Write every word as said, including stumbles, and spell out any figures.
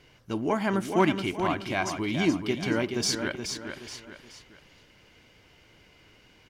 The Warhammer forty K podcast, where you get to write the script.